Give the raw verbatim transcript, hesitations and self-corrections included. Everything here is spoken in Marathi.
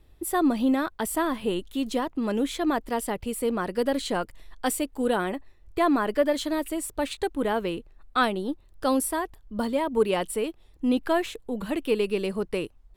चा महिना असा आहे की ज्यात मनुष्यमात्रासाठीचे मार्गदर्शक असे कुराण त्या मार्गदर्शनाचे स्पष्ट पुरावे आणि कंसात भल्या बुऱ्याचे निकष उघड केले गेले होते.